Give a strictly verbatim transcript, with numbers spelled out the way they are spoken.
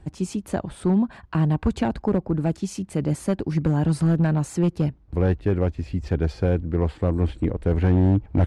dva tisíce osm a na počátku roku dva tisíce deset už byla rozhledna na světě. V létě dva tisíce deset bylo slavnostní otevření, na